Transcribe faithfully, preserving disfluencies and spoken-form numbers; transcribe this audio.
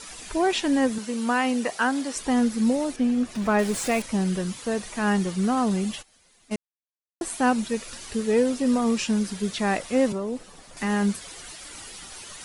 Portion as the mind understands more things by the second and third kind of knowledge, and is subject to those emotions which are evil, and